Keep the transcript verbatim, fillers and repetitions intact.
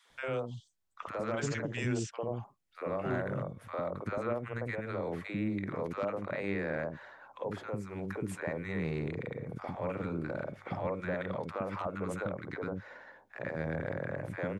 ايوه، كان عايز اعرف ريسك منك كبير كتير الصراحة. الصراحة. بصراحة يعني، فكنت عايز أعرف منك يعني لو في لو تعرف أي اوبشنز ممكن تساعدني في حوار ال... في الحوار ده يعني، أو تعرف حد مثلا قبل كده، آه، فاهم،